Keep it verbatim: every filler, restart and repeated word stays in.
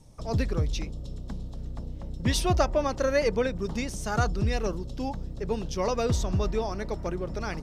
अधिक रही। विश्व तापमात्रा रे एभली वृद्धि सारा दुनियार ऋतु एवं जलवायु संबंधी अनेक परिवर्तन आनी